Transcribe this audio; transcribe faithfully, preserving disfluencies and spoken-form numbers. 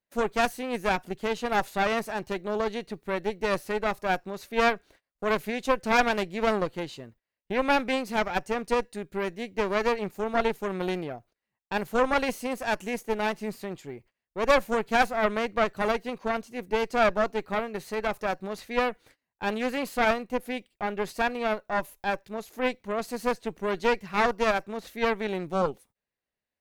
forecasting is the application of science and technology to predict the state of the atmosphere for a future time and a given location. Human beings have attempted to predict the weather informally for millennia, and formally since at least the nineteenth century. Weather forecasts are made by collecting quantitative data about the current state of the atmosphere and using scientific understanding of, of atmospheric processes to project how the atmosphere will evolve.